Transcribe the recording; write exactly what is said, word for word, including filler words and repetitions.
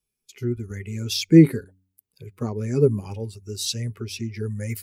through the radio speaker. There's probably other models of this same procedure may